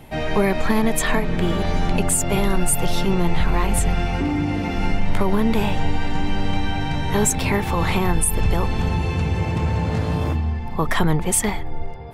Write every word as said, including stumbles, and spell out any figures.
where a planet's heartbeat expands the human horizon. For one day, those careful hands that built me will come and visit.